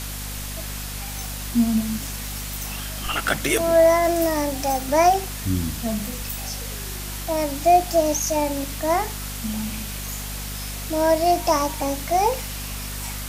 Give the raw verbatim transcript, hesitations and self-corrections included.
అలా కట్టి డెబ్బై రద్దు చేశాక మోరీ తాతకు